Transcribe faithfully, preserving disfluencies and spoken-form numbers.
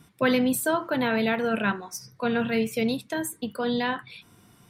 Polemizó con Abelardo Ramos, con los revisionistas y con la